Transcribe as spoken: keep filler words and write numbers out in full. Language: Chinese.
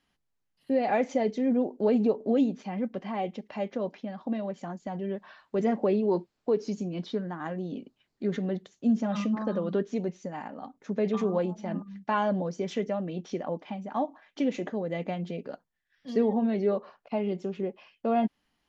对，而且就是如我有我以前是不太爱这拍照片，后面我想想，就是我在回忆我过去几年去了哪里，有什么印象深刻的，我都哦记不起来了，除非就是我以前哦，发了某些社交媒体的，我看一下，哦，这个时刻我在干这个，所以我后嗯面就开始就是要不然。